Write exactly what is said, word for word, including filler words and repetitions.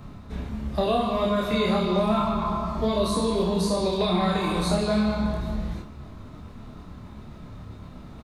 رغب فيها الله ورسوله صلى الله عليه وسلم